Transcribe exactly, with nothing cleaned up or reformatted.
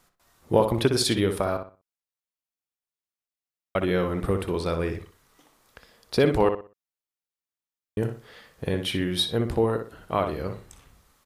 Welcome to the studio file, audio in Pro Tools L E. To import, and choose Import Audio.